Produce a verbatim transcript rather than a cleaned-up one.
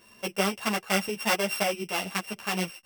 they don't come across each other, so you don't have to kind of